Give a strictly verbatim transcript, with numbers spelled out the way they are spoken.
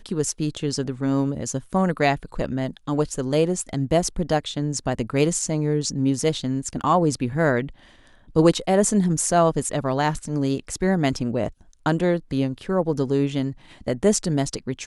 conspicuous features of the room is a phonograph equipment on which the latest and best productions by the greatest singers and musicians can always be heard, but which Edison himself is everlastingly experimenting with, under the incurable delusion that this domestic retreat